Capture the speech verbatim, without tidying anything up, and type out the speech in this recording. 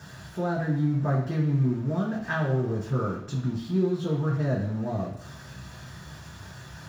flattered you by giving you one hour with her to be heels over head in love.